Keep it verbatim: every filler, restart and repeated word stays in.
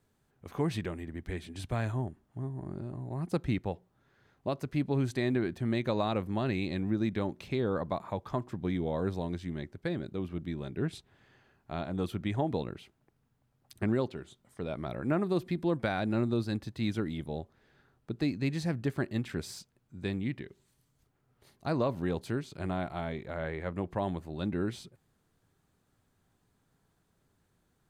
Of course you don't need to be patient. Just buy a home. Well, uh, lots of people. Lots of people who stand to, to make a lot of money and really don't care about how comfortable you are as long as you make the payment. Those would be lenders, uh, and those would be home builders and realtors, for that matter. None of those people are bad. None of those entities are evil, but they, they just have different interests than you do. I love realtors, and I, I, I have no problem with lenders.